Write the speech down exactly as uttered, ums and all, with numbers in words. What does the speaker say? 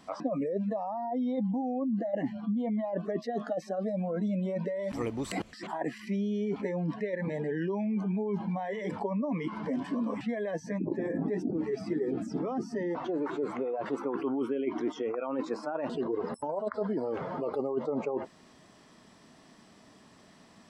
Dom'le, dai, e bun, dar mie mi-ar plăcea ca să avem o linie de trolebus. Ar fi pe un termen lung mult mai economic pentru noi. Și ele sunt destul de silențioase. Ce ziceți de aceste autobuze electrice? Erau necesare? Sigur. Arată bine. Dacă ne uităm ce au